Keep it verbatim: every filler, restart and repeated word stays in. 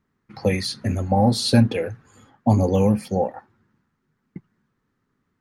place in the mall's center on the lower floor.